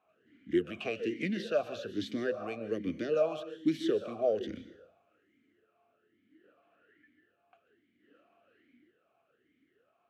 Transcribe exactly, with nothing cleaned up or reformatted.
Lubricate the inner surface of the slide ring rubber bellows with soapy water.